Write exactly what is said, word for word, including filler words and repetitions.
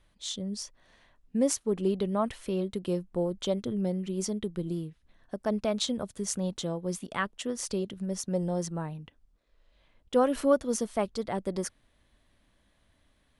Miss Woodley did not fail to give both gentlemen reason to believe a contention of this nature was the actual state of Miss Milner's mind. Dorriforth was affected at the discovery